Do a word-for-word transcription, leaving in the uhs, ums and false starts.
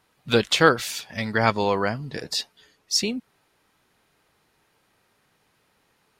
The turf and gravel around it seem